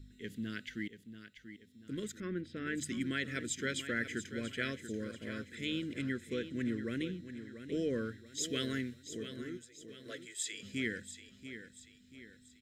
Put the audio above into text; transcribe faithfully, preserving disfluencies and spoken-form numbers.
if not treated. If not treated. The most common signs that you might have a stress fracture to watch out for are pain in your foot when you're running, or swelling or bruising, like you see here.